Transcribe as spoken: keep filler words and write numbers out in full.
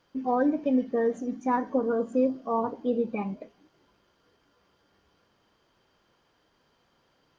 all the chemicals which are corrosive or irritant.